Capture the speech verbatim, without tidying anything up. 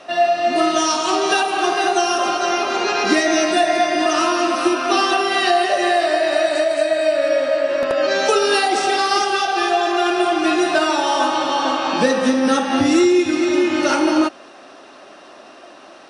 जिन्ना पीर